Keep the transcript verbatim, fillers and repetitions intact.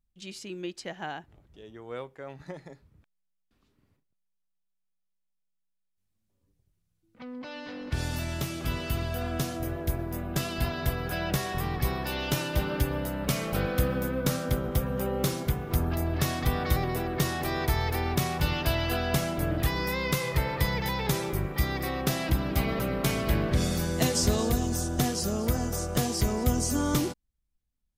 introducing me to her. Okay, you're welcome. S O S, S O S, S O S.